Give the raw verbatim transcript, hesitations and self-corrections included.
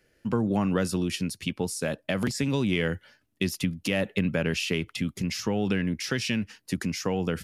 number one resolutions people set every single year is to get in better shape, to control their nutrition, to control their